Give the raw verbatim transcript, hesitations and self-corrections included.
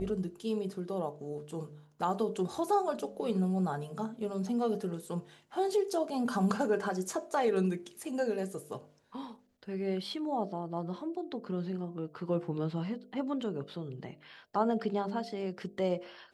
이런 느낌이 들더라고. 좀 나도 좀 허상을 쫓고 있는 건 아닌가? 이런 생각이 들어서 좀 현실적인 감각을 다시 찾자 이런 느낌, 생각을 했었어. 되게 심오하다. 나는 한 번도 그런 생각을 그걸 보면서 해, 해본 적이 없었는데. 나는 그냥 사실 그때